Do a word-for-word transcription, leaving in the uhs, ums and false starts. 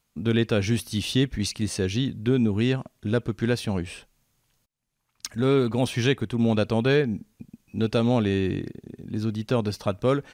de l'État justifié puisqu'il s'agit de nourrir la population russe. Le grand sujet que tout le monde attendait, notamment les, les auditeurs de Stratpol,